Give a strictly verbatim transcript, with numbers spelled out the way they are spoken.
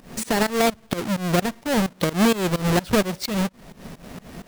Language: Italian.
sarà letto il racconto neve nella sua versione